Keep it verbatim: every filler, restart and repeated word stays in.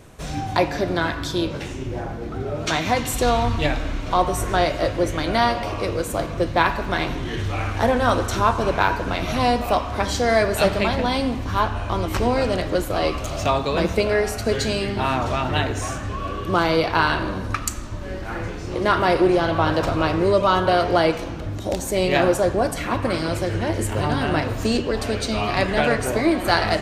I could not keep my head still. Yeah. All this, my it was my neck. It was like the back of my, I don't know, the top of the back of my head felt pressure. I was like, okay, am I laying hot on the floor? Then it was like my fingers twitching. Ah, wow, nice. My, um, not my Uddiyana Bandha, but my Mula Bandha, like pulsing. Yeah. I was like, what's happening? I was like, what is going on? My feet were twitching. I've never experienced that at